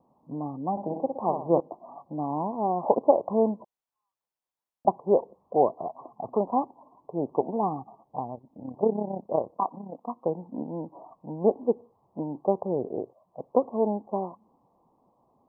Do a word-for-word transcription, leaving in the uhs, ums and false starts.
mà mang tính chất thảo dược, nó uh, hỗ trợ thêm đặc hiệu của uh, phương pháp thì cũng là uh, gây nên uh, tạo nên những các cái miễn dịch uh, cơ thể uh, tốt hơn cho